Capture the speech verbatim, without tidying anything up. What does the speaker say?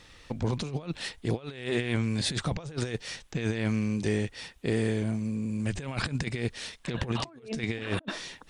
Vosotros igual igual eh, sois capaces de, de, de, de eh, meter más gente que, que el político este que